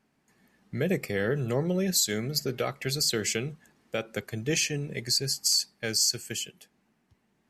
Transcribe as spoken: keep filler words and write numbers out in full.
Medicare normally assumes the doctor's assertion that the condition exists as sufficient.